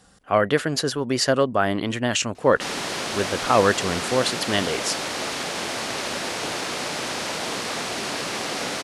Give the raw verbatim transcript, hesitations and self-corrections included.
Our differences will be settled by an international court with the power to enforce its mandates.